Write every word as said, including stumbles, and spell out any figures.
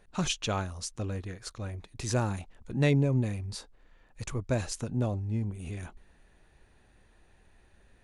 "Hush, Giles," the lady exclaimed. "It is I, but name no names. It were best that none knew me here."